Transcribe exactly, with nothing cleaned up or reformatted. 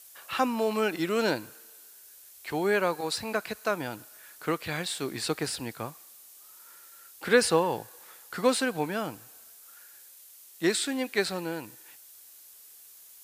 한 몸을 이루는 교회라고 생각했다면 그렇게 할 수 있었겠습니까? 그래서 그것을 보면 예수님께서는